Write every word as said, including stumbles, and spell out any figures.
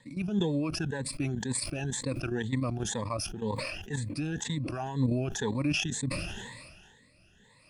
Even the water that's being dispensed at the Rahima Moosa Hospital is dirty brown water. What is she supposed